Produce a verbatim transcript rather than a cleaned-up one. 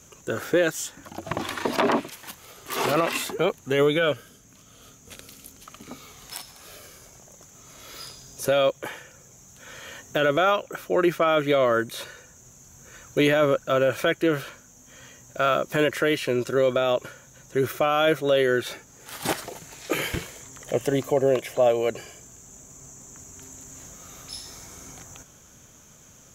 the fifth. I don't, oh, there we go. So at about forty-five yards, we have an effective uh, penetration through about through five layers of three-quarter inch plywood.